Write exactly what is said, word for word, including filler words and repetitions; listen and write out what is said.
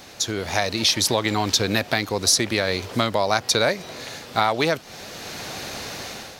who have had issues logging on to NetBank or the C B A mobile app today. Uh, we have